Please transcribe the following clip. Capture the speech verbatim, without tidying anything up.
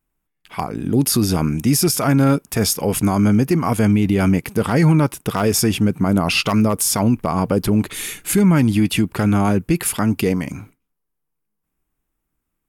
Hallo zusammen, dies ist eine Testaufnahme mit dem Avermedia Mic dreihundertdreißig mit meiner Standard-Soundbearbeitung für meinen YouTube-Kanal Big Frank Gaming.